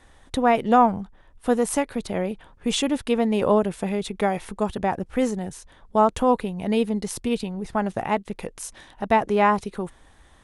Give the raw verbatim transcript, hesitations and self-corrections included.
to wait long, for the secretary, who should have given the order for her to go, forgot about the prisoners, while talking and even disputing with one of the advocates about the article.